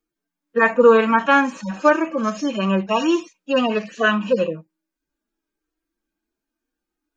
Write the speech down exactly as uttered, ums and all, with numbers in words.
La cruel matanza fue reconocida en el país y en el extranjero.